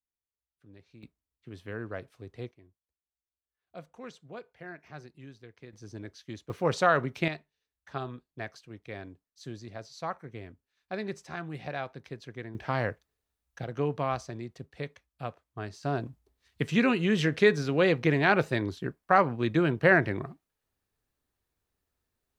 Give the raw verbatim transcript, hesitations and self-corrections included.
from the heat he was very rightfully taking. Of course, what parent hasn't used their kids as an excuse before? Sorry, we can't come next weekend. Susie has a soccer game. I think it's time we head out. The kids are getting tired. Gotta go, boss. I need to pick up my son. If you don't use your kids as a way of getting out of things, you're probably doing parenting wrong.